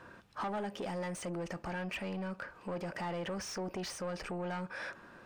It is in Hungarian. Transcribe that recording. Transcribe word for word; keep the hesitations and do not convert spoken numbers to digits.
Ha valaki ellenszegült a parancsainak, vagy akár egy rossz szót is szólt róla,